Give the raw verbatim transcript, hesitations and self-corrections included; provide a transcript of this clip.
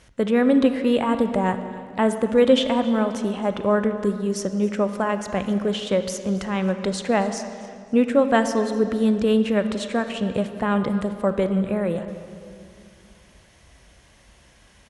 The German decree added that, as the British Admiralty had ordered the use of neutral flags by English ships in time of distress, neutral vessels would be in danger of destruction if found in the forbidden area.